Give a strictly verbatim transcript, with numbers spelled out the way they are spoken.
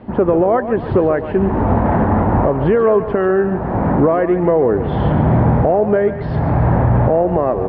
To the largest selection of zero-turn riding mowers. All makes, all models.